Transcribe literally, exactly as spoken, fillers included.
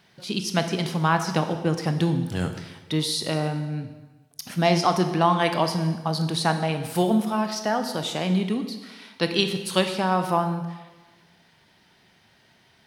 dat je iets met die informatie daarop wilt gaan doen. Ja. Dus um, voor mij is het altijd belangrijk als een, als een docent mij een vormvraag stelt, zoals jij nu doet, dat ik even terugga van